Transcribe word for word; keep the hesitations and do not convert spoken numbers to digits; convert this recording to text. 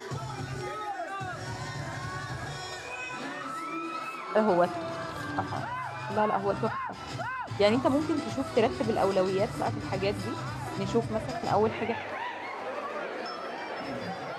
هو تحفة. لا لا هو تحفة. يعني انت ممكن تشوف ترتب الاولويات بقى في الحاجات دي. نشوف مثلا اول حاجة